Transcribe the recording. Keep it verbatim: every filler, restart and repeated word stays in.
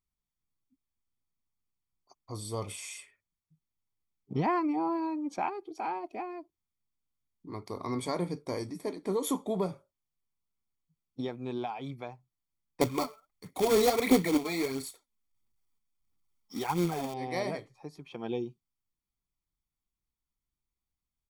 متهزرش. يعني اه يعني ساعات وساعات يعني. ما ت... انا مش عارف انت دي تق- انت تقصد كوبا؟ يا ابن اللعيبة. طب ما كوبا دي امريكا الجنوبيه يا اسطى. يا عم يا آه، لا جاهل. تتحسب شمالية.